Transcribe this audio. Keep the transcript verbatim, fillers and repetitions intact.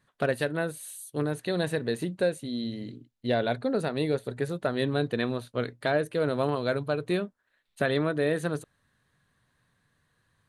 para echar unas, unas, ¿qué? Unas cervecitas y, y hablar con los amigos, porque eso también mantenemos. Por- cada vez que, bueno, vamos a jugar un partido, salimos de eso, nos